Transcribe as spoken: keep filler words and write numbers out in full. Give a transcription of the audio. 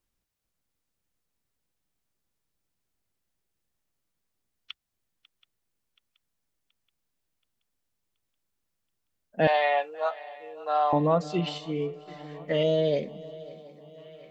É, não, não, não assisti. É,